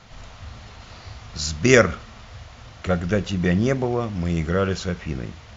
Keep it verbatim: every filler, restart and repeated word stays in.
сбер когда тебя не было мы играли с афиной